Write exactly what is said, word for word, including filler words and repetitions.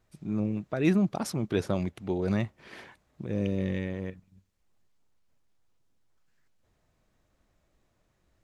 Não, Paris não passa uma impressão muito boa, né? É,